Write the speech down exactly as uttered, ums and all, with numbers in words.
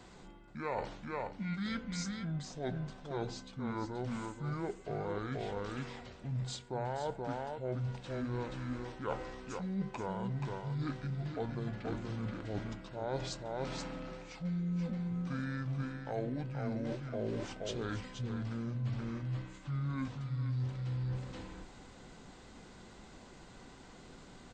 Ja, ja, liebsten Podcast-Hörer für euch. Und zwar bekommt ihr ja, Zugang hier im Online-Podcast zu den Audioaufzeichnungen für die